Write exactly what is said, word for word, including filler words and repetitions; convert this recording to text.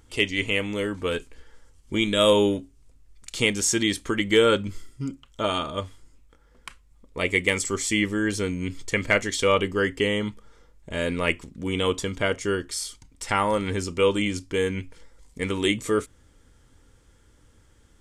K J Hamler, but we know Kansas City is pretty good, uh, like against receivers, and Tim Patrick still had a great game. And like we know Tim Patrick's talent and his ability has been in the league for